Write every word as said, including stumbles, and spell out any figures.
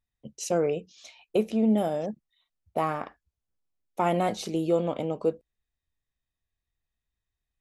sorry, if you know that financially you're not in a good